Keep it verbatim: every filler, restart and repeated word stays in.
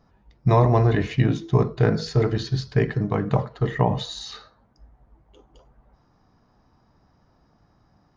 Norman refused to attend services taken by Doctor Ross.